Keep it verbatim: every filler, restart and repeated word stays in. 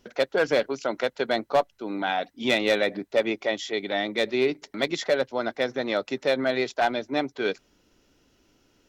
kétezer-huszonkettőben kaptunk már ilyen jellegű tevékenységre engedélyt. Meg is kellett volna kezdeni a kitermelést, ám ez nem történt.